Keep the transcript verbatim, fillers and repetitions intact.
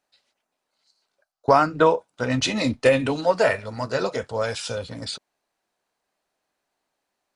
Quando per engine intendo un modello, un modello che può essere, che ne so,